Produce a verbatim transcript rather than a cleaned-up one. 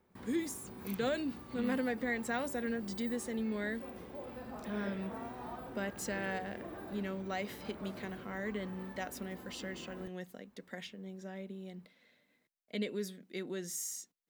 Peace. I'm done. I'm out of my parents' house. I don't have to do this anymore. Um, but, uh, you know, life hit me kind of hard, and that's when I first started struggling with, like, depression, anxiety, and and it was, it was